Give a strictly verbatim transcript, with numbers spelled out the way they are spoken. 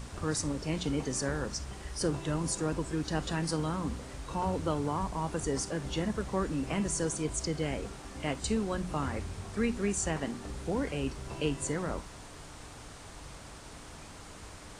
personal attention it deserves. So don't struggle through tough times alone. Call the law offices of Jennifer Courtney and Associates today at two one five, three three seven, four eight eight zero.